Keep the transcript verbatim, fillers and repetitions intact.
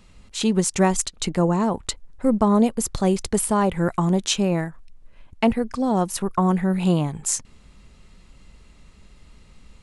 She was dressed to go out. Her bonnet was placed beside her on a chair, and her gloves were on her hands.